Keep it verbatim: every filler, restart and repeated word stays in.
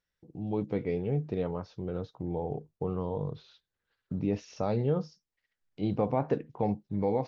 muy pequeño y tenía más o menos como unos diez años. Y mi papá, te- com- mi papá